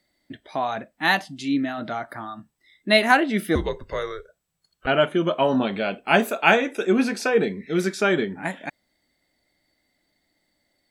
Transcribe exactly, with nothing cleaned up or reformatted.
pod at gmail dot com. Nate, how did you feel about the pilot? How did I feel about? Oh my god, I th- I th- it was exciting. It was exciting. I, I